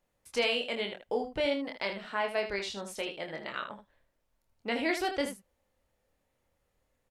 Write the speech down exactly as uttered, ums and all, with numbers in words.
Stay in an open and high vibrational state in the now. Now here's what this